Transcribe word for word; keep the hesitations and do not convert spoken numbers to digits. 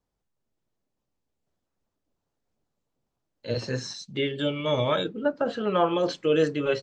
এসএসডির জন্য এগুলো তো আসলে নর্মাল স্টোরেজ ডিভাইস